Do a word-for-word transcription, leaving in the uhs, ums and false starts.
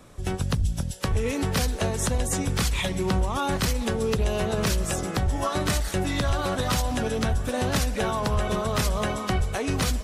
انت الاساسي حلو وعاقل وراسي، وانا اختياري عمر ما تراجع وراه. ايوه